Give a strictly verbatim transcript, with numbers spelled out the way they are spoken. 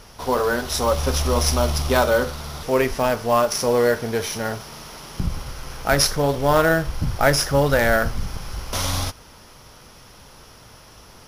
quarter inch, so it fits real snug together. forty-five watt solar air conditioner. Ice cold water, ice cold air.